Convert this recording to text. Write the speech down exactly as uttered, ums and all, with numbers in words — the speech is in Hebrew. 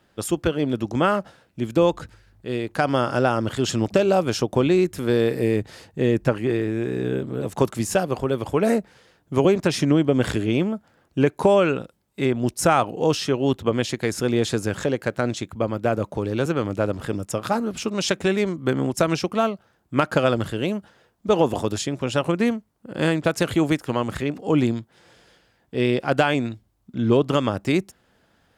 לסופרים, לדוגמה, לבדוק כמה עלה המחיר של נוטלה ושוקולית ואבקות כביסה וכו' וכו', ורואים את השינוי במחירים. לכל מוצר או שירות במשק הישראלי יש איזה חלק קטנצ'יק במדד הכולל הזה, במדד המחירים לצרכן, ופשוט משקללים בממוצע משוקלל מה קרה למחירים. ברוב החודשים, כמו שאנחנו יודעים, האינפלציה חיובית, כלומר מחירים עולים, עדיין לא דרמטית,